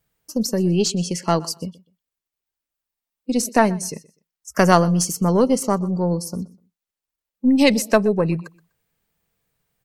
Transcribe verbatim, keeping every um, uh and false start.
свою вещь миссис Хауксби. «Перестаньте», — сказала миссис Маллови слабым голосом. «У меня без того болит».